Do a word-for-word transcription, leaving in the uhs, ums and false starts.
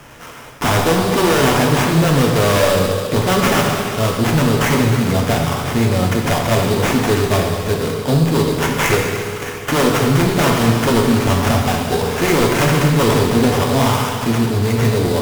找工作还不是那么的有方向，呃，不是那么的确定自己要干嘛，所以呢，就找到了这个世界日报这个工作的职缺，就曾经到这个地方上班过。所以我开始工作的时候，觉得哇，就是五年前的我